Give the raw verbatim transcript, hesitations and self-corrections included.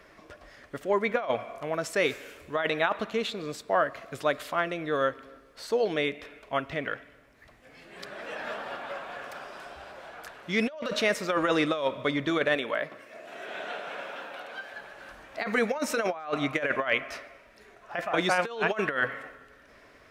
Before we go, I want to say, writing applications in Spark is like finding your soulmate on Tinder. You know the chances are really low, but you do it anyway. Every once in a while, you get it right. But you still wonder,